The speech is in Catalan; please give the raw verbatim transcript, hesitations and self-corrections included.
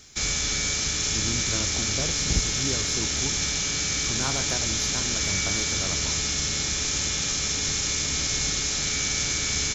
I mentre la conversa seguia el seu curs, sonava a cada instant la campaneta de la porta.